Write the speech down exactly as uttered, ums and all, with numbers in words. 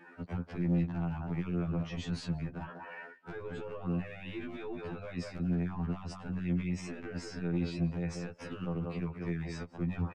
부탁드립니다 라고 연락을 주셨습니다. 그리고 저는 이름에 오타가 있었네요. 라스트 네임이 세르스이신데 세틀러로 기록되어 있었군요.